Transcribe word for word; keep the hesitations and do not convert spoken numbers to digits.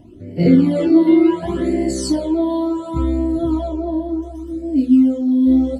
And I saw your